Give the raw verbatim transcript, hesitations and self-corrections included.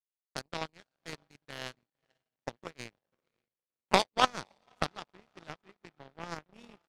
สันดอนเนี้ยเป็นดินแดนของตัวเองเพราะว่าสำหรับฟิลิปปินส์แล้วฟิลิปปินส์มองว่านี่